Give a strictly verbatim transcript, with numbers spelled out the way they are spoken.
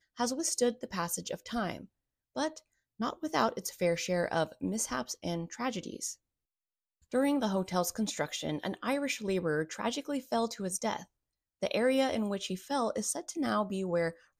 has withstood the passage of time, but not without its fair share of mishaps and tragedies. During the hotel's construction, an Irish laborer tragically fell to his death. The area in which he fell is said to now be where